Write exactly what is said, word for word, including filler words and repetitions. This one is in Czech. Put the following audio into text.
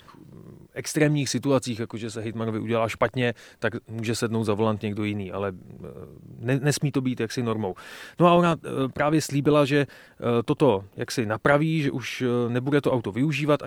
extrémních situacích, jakože se hejtmanovi udělá špatně, tak může sednout za volant někdo jiný, ale ne, nesmí to být jaksi normou. No a ona právě slíbila, že toto jaksi napraví, že už nebude to auto využívat